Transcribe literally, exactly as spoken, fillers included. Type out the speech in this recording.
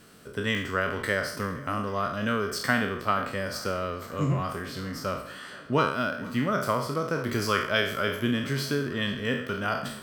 the name Drabblecast thrown around a lot. And I know it's kind of a podcast of, of mm-hmm. authors doing stuff. What uh, do you want to tell us about that? Because like I've I've been interested in it, but not